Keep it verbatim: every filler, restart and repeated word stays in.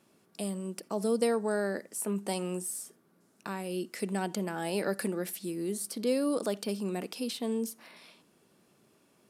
And although there were some things I could not deny or couldn't refuse to do, like taking medications,